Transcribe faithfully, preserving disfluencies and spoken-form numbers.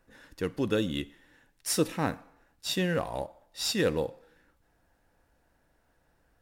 就是不得以刺探、侵扰、泄露